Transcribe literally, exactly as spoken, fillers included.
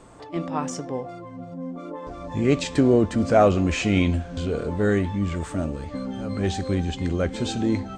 impossible. The H two O two thousand machine is uh, very user-friendly. Uh, basically, you just need electricity,